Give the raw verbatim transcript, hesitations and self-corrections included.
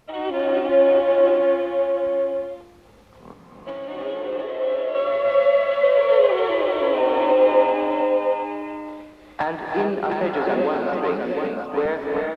And in arpeggios and one string, where